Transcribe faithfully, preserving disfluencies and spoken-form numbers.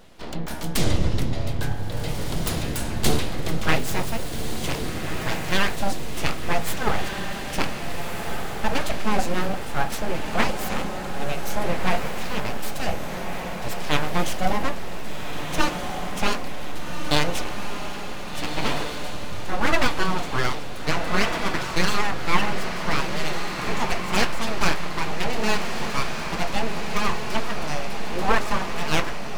Word system, check. Word characters, check. Word storage, check. But look at page nine for a truly great set, and a truly great mechanics too. Does Calabash deliver? Check, check, and check it out. For one of my goals was, I want to have a higher balance of play, meaning you take the exact same back, but eliminate that have been developed differently more so than ever.